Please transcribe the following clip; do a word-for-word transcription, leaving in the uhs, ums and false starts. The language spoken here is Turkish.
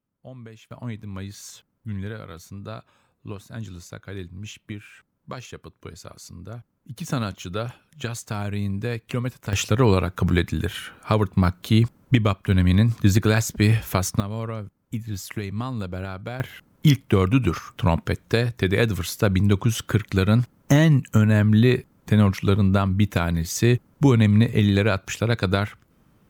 on beş ve on yedi Mayıs günleri arasında Los Angeles'a kaydedilmiş bir başyapıt bu esasında. İki sanatçı da caz tarihinde kilometre taşları olarak kabul edilir. Howard McKee, bebop döneminin Dizzy Gillespie, Fats Navarro, Idris Süleyman'la beraber ilk dördüdür trompette. Teddy Edwards da bin dokuz yüz kırkların en önemli tenorcularından bir tanesi. Bu önemini ellilere altmışlara kadar